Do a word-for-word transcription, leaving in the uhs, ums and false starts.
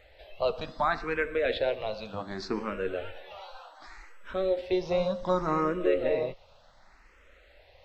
और फिर पांच मिनट में अशार नाजिल हो गए। सुभान अल्लाह। हाफिज़े कुरान है